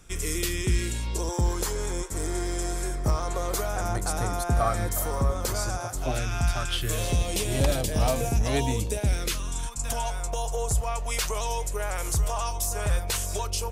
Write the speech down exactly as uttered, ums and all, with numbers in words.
Oh yeah, I'm a ride. Mixtape's done, bro. This is the final touches. Yeah, bro, ready. Pop bottles while we roll grams. Pop said, watch your